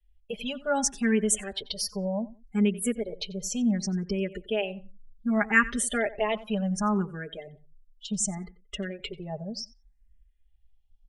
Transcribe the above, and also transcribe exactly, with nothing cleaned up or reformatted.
If you girls carry this hatchet to school and exhibit it to the seniors on the day of the game, you are apt to start bad feelings all over again, she said, turning to the others.